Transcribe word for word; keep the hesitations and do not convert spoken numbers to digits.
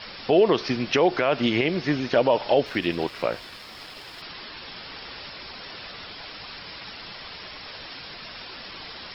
Bonus, diesen Joker, die heben sie sich aber auch auf für den Notfall.